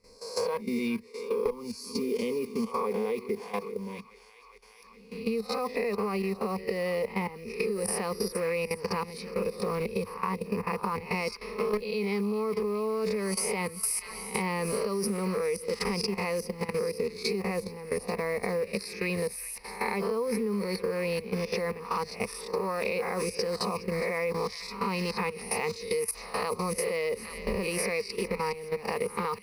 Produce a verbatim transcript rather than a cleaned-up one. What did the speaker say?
I don't see anything quite like it at the moment. You've talked about why you thought the um, coup itself was worrying and the damage it could have done if anything had gone ahead. But in a more broader sense, um, those numbers, the twenty thousand members or two thousand members that are, are extremists, are those numbers worrying in the German context, or are we still talking very much tiny, tiny percentages that once the police are able to keep an eye on them, that it's not